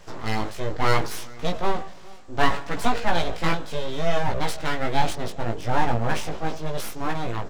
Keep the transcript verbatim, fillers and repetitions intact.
uh, to God's people, but particularly to come to you and this congregation that's going to joy to worship with you this morning. I